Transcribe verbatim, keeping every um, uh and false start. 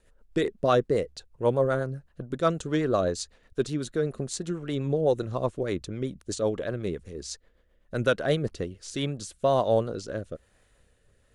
Bit by bit, Romoran had begun to realize that he was going considerably more than halfway to meet this old enemy of his, and that Amity seemed as far on as ever.